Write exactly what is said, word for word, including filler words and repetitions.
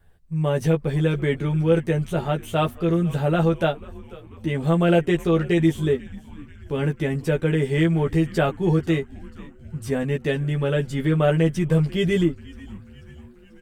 माझ्या पहिल्या बेडरूमवर त्यांचा हात साफ करून झाला होता तेव्हा मला ते चोरटे दिसले, पण त्यांच्याकडे हे मोठे चाकू होते ज्याने त्यांनी मला जीवे मारण्याची धमकी दिली.